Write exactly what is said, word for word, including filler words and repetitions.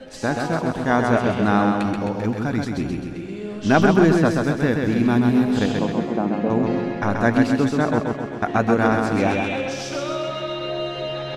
Stať sa odchádza od náuky o Eucharistii. Navrhuje sa sväté prijímanie pre protestantov a takisto sa od adorácia